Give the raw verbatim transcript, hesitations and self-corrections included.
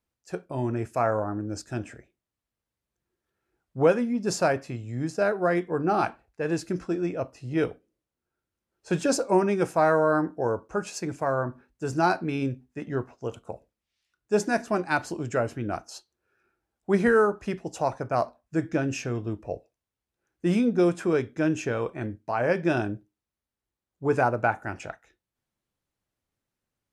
to own a firearm in this country. Whether you decide to use that right or not, that is completely up to you. So just owning a firearm or purchasing a firearm does not mean that you're political. This next one absolutely drives me nuts. We hear people talk about the gun show loophole. That you can go to a gun show and buy a gun without a background check.